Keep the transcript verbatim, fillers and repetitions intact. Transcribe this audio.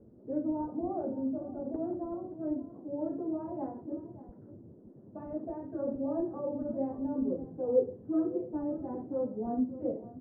There's a lot more of them. So it's a horizontal strength toward the y-axis by a factor of one over that number. So it shrunk it by a factor of one-fifth.